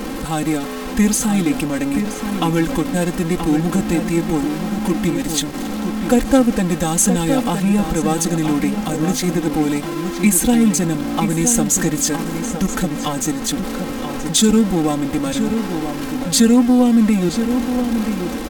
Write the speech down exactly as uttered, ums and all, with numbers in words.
ഭാര്യ തിർസായിലേക്ക് മടങ്ങി. അവൾ കൊട്ടാരത്തിന്റെ പൂമുഖത്തെത്തിയപ്പോൾ കുട്ടി മരിച്ചു. കർത്താവ് തന്റെ ദാസനായ അഹിയ പ്രവാചകനിലൂടെ അരുളി ചെയ്തതുപോലെ ഇസ്രായേൽ ജനം അവനെ സംസ്കരിച്ച് ദുഃഖം ആചരിച്ചു. ജെറോബോവാമിന്റെ മരണം. ജെറോബോവാമിന്റെ